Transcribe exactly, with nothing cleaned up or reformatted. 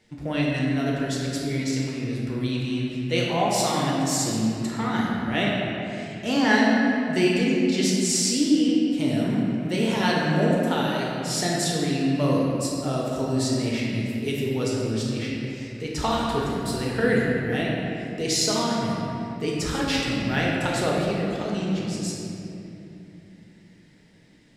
point and another person experienced him when he was bereaving. They all saw him at the same time, right? And they didn't just see him, they had multi-sensory modes of hallucination, if, if it was a hallucination. They talked with him, so they heard him, right? They saw him, they touched him, right? It talks about Peter hugging Jesus.